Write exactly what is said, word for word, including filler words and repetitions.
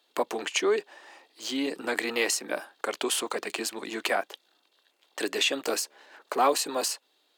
papunkčiui jį nagrinėsime kartu su katekizmu Juket. trisdešimtas klausimas.